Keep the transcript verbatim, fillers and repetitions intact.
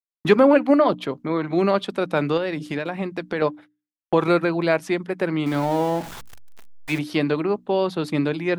Yo me vuelvo un ocho, me vuelvo un ocho tratando de dirigir a la gente, pero por lo regular siempre termino dirigiendo grupos o siendo el líder